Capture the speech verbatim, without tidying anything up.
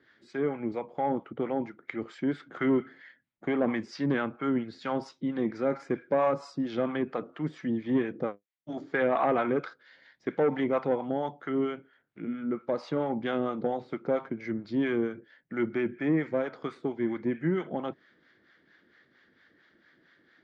C'est on nous apprend tout au long du cursus que que la médecine est un peu une science inexacte. C'est pas si jamais tu as tout suivi et tu as tout fait à la lettre, c'est pas obligatoirement que le patient, ou bien dans ce cas que tu me dis, euh, le bébé va être sauvé. Au début, on a